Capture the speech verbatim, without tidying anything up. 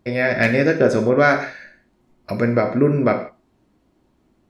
อย่างเงี้ยอันนี้ถ้าเกิดสมมติว่าเอาเป็นแบบรุ่นแบบ